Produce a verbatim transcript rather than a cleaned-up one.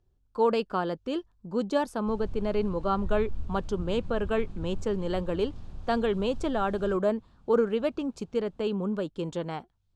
கோடைக்காலத்தில், குஜ்ஜார் சமூகத்தினரின் முகாம்கள் மற்றும் மேய்ப்பர்கள் மேய்ச்சல் நிலங்களில் தங்கள் மேய்ச்சல் ஆடுகளுடன் ஒரு ரிவெட்டிங் சித்திரத்தை முன்வைக்கின்றன.